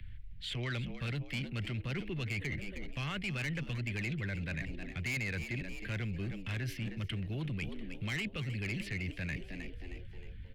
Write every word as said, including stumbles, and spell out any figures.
சோளம், பருத்தி மற்றும் பருப்பு வகைகள் பாதி வறண்ட பகுதிகளில் வளர்ந்தன. அதே நேரத்தில் கரும்பு, அரிசி மற்றும் கோதுமை மழை பகுதிகளில் செழித்தன.